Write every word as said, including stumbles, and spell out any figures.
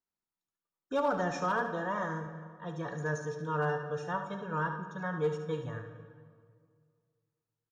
یه مادر شوهر دارم، اگه از دستش ناراحت باشم خیلی راحت میتونم بهش بگم.